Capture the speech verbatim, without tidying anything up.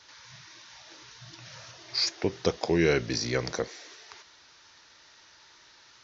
что такое обезьянка